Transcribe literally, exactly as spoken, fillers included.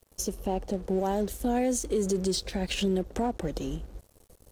The effect of wildfires is the destruction of property.